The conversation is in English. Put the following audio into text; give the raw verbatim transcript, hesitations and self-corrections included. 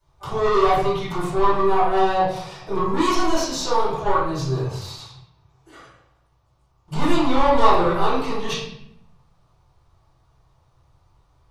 Clearly, I think you performed in that role. And the reason this is so important is this. Giving your mother unconditional